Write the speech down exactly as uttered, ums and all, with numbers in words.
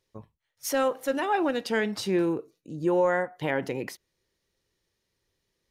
So, so now I want to turn to your parenting experience.